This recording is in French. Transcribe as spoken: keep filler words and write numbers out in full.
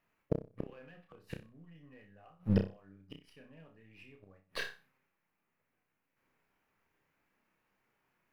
On pourrait mettre ce moulinet-là dans le dictionnaire des girouettes.